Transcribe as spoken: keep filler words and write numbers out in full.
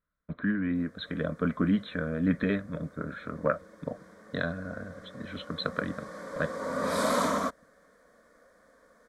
cul et parce qu'elle est un peu alcoolique, euh, elle l'était, donc euh, je, voilà, bon, il y a des choses comme ça pas évident. Ouais.